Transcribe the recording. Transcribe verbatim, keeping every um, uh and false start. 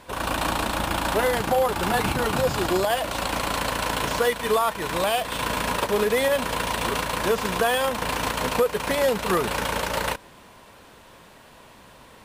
Very important to make sure this is latched. The safety lock is latched. Pull it in, this is down, and put the pin through.